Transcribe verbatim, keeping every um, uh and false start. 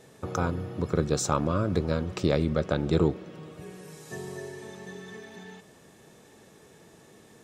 akan bekerja sama dengan Kiai Batan Jeruk.